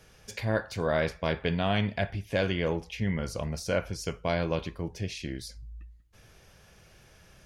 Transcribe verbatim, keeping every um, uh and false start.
is characterized by benign epithelial tumors on the surface of biological tissues.